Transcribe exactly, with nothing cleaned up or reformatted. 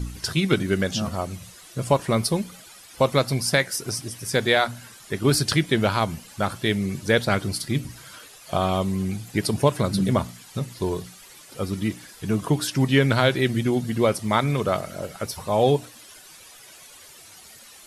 Triebe, die wir Menschen ja. haben. Eine Fortpflanzung. Fortpflanzung, Sex ist, ist, ist ja der, der größte Trieb, den wir haben, nach dem Selbsterhaltungstrieb. Ähm, geht es um Fortpflanzung, mhm. immer. Ne? So, also die, wenn du guckst, Studien halt eben, wie du, wie du als Mann oder als Frau